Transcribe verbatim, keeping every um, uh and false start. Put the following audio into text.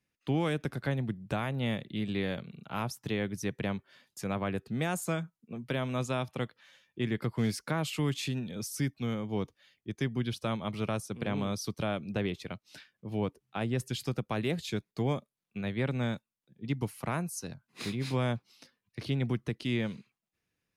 то это какая-нибудь Дания или Австрия, где прям тебе навалят мясо прям на завтрак, или какую-нибудь кашу очень сытную, вот, и ты будешь там обжираться прямо mm-hmm. с утра до вечера, вот. А если что-то полегче, то, наверное, либо Франция, либо какие-нибудь такие